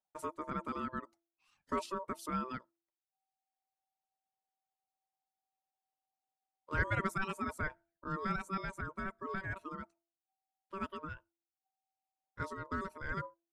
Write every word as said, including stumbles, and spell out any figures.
ستة ثلاثة اليابرد خش انت في سؤالك. يا عم انا بسأل اسئلة سهلة والله الاسئلة اللي سألتها كلها غير حلوة كده كده. عشان الدولة في العالم